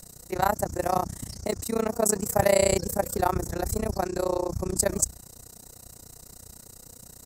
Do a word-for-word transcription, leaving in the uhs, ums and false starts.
privata, però è più una cosa di fare, di fare chilometri. Alla fine quando cominciavi